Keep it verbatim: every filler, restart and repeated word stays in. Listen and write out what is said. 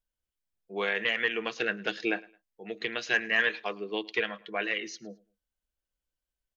ونعمل له مثلا دخله، وممكن مثلا نعمل حظاظات كده مكتوب عليها اسمه.